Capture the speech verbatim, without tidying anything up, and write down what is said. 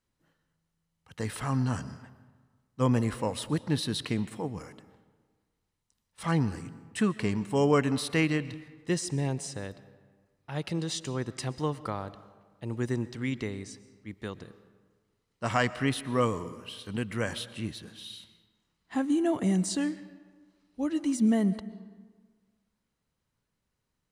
But they found none, though many false witnesses came forward. Finally, two came forward and stated, "This man said, 'I can destroy the temple of God and within three days rebuild it.'" The high priest rose and addressed Jesus. "Have you no answer? What are these men